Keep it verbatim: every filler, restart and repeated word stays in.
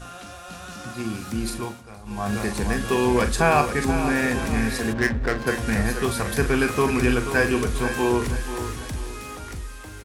जी, बीस लोग का हम मान के चलें तो अच्छा आपके रूम में सेलिब्रेट कर सकते हैं। तो सबसे पहले तो मुझे लगता है जो बच्चों को